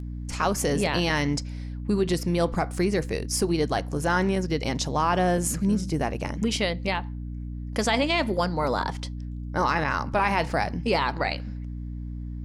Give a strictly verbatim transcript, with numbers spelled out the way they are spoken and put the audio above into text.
houses yeah. and we would just meal prep freezer foods. So we did like lasagnas, we did enchiladas. Mm-hmm. We need to do that again. We should, yeah. Because I think I have one more left. Oh, I'm out. But I had Fred. Yeah, right.